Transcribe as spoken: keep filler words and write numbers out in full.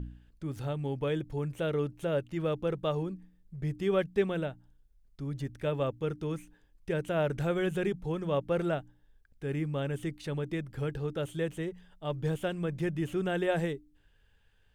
तुझा मोबाईल फोनचा रोजचा अतिवापर पाहून भीती वाटते मला. तू जितका वापरतोस त्याचा अर्धा वेळ जरी फोन वापरला, तरी मानसिक क्षमतेत घट होत असल्याचे अभ्यासांमध्ये दिसून आले आहे.